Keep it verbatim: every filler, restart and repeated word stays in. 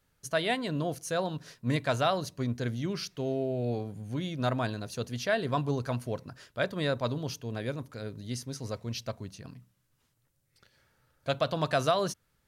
состояние, но в целом мне казалось по интервью, что вы нормально на все отвечали, и вам было комфортно. Поэтому я подумал, что, наверное, есть смысл закончить такой темой. Как потом оказалось,